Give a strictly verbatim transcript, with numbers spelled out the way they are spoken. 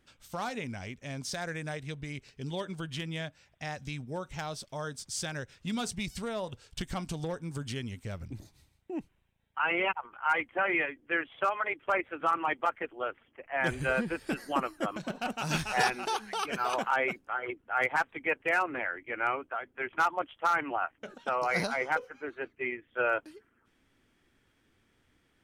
Friday night, and Saturday night he'll be in Lorton, Virginia at the Workhouse Arts Center. You must be thrilled to come to Lorton, Virginia, Kevin. I am. I tell you, there's so many places on my bucket list, and uh, this is one of them. And, you know, I, I I have to get down there, you know. I, there's not much time left, so I, I have to visit these uh